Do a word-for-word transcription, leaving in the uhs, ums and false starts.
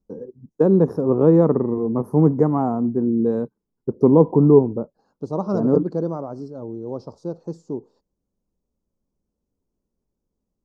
ده اللي خ- غير مفهوم الجامعة عند ال- الطلاب كلهم بقى. بصراحه انا يعني يقول بحب لك كريم عبد العزيز قوي، هو شخصيه تحسه.